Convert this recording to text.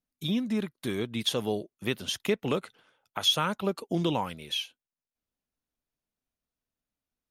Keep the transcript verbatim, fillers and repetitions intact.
Ien direkteur dy't sawol wittenskiplik as saaklik ûnderlein is.